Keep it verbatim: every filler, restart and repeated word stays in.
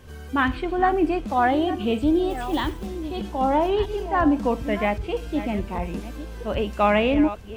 মাংসগুলো আমি যে কড়াইয়ে ভেজে নিয়েছিলাম সেই কড়াইয়ে কিন্তু আমি করতে যাচ্ছি চিকেন কারি। তো এই কড়াইয়ের